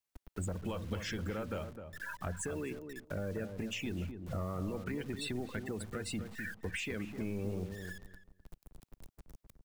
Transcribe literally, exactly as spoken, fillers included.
зарплат в больших городах, а целый э, ряд причин. А, но прежде всего хотел спросить, вообще, э,